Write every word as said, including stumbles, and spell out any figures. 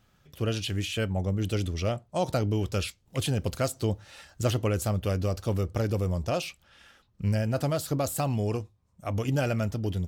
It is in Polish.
które rzeczywiście mogą być dość duże. O oknach był też odcinek podcastu, zawsze polecamy tutaj dodatkowy prajdowy montaż. Natomiast chyba sam mur albo inne elementy budynku